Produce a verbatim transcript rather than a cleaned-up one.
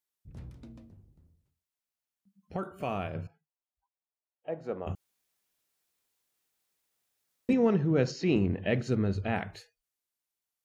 Part five. Eczema. Anyone who has seen eczema's act